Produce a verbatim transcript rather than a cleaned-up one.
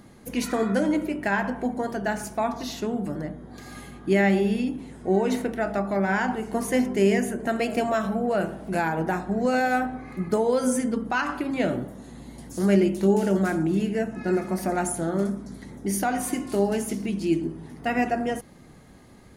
que estão danificados por conta das fortes chuvas, né? E aí, hoje foi protocolado e com certeza também tem uma rua, Galo, da rua doze do Parque União. Uma eleitora, uma amiga, Dona Consolação, me solicitou esse pedido. Através da minha